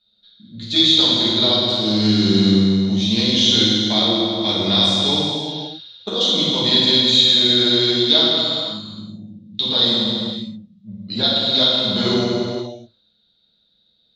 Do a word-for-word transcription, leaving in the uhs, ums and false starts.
Gdzieś tam tych lat yy, późniejszych, paru, parunastu, proszę mi powiedzieć, yy, jak tutaj, jaki, jaki był